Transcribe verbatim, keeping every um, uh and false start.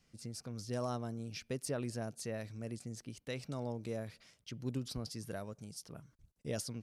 medicínskom vzdelávaní, špecializáciách, medicínskych technológiách či budúcnosti zdravotníctva. Ja som